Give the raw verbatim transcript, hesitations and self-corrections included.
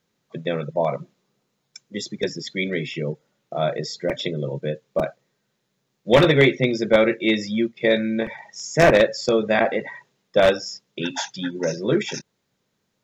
but down at the bottom, just because the screen ratio uh, is stretching a little bit. But one of the great things about it is you can set it so that it does H D resolution.